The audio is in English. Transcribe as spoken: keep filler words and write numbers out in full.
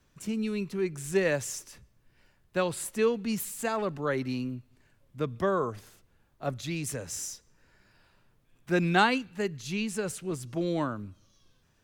continuing to exist, they'll still be celebrating the birth of Jesus. The night that Jesus was born,